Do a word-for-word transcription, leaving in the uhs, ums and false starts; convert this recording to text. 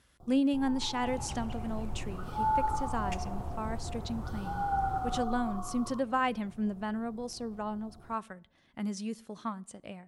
Leaning on the shattered stump of an old tree, he fixed his eyes on the far-stretching plain, which alone seemed to divide him from the venerable Sir Ronald Crawford and his youthful haunts at Ayr.